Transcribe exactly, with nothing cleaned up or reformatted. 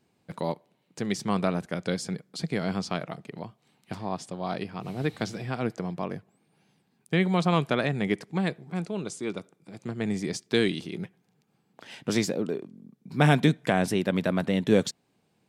se, missä mä oon tällä hetkellä töissä, niin sekin on ihan sairaan kiva ja haastavaa ja ihanaa. Mä tykkään sitä ihan älyttömän paljon. Ja niin kuin mä oon sanonut täällä ennenkin, että mä en, mä en tunne siltä, että mä menisin edes töihin. No siis, mähän tykkään siitä, mitä mä teen työksi.